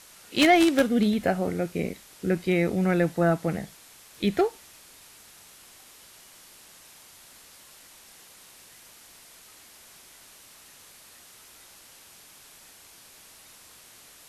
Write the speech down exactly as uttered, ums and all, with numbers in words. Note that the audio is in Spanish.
Y de ahí verduritas o lo que, lo que uno le pueda poner. ¿Y tú?